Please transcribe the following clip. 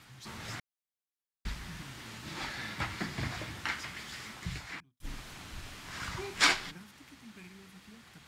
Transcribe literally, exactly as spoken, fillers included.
Γράφτηκε την περίοδο χίλια οκτακόσια